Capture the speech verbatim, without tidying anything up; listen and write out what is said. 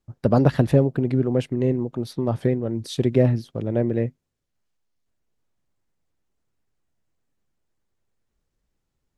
طب عندك خلفية ممكن نجيب القماش منين؟ ممكن نصنع فين؟ ولا نشتري جاهز؟ ولا نعمل ايه؟